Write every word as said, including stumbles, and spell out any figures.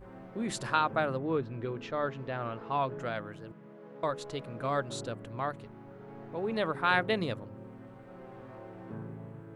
We used to hop out of the woods and go charging down on hog drivers and carts taking garden stuff to market, but we never hived any of them.